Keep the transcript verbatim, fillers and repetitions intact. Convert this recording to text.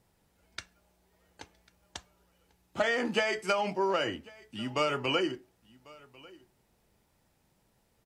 Pancakes on parade. You better believe it.